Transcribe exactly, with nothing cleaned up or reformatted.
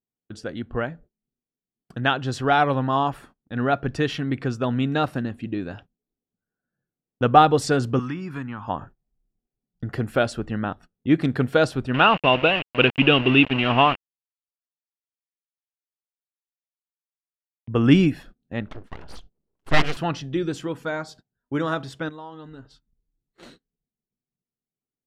that you pray, and not just rattle them off in repetition, because they'll mean nothing if you do that. The Bible says, believe in your heart and confess with your mouth. You can confess with your mouth all day, but if you don't believe in your heart, believe and confess. I just want you to do this real fast. We don't have to spend long on this.